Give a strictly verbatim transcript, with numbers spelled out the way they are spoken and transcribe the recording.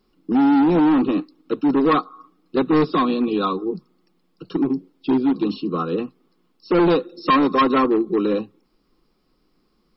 ညီညွတ်ဝန်းဖြင့်အတူတကွလက်တွဲဆောင်ရွက်နေတာကိုအထူးကျေးဇူးတင်ရှိပါတယ်ဆက်လက်ဆောင်ရွက်သွားကြဖို့ကိုလည်း